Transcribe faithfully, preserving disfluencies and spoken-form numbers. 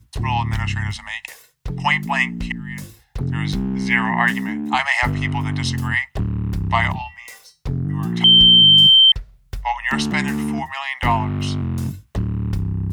hospital administrators to make it. Point blank, period. There's zero argument. I may have people that disagree, by all means, who are t- but when you're spending four million dollars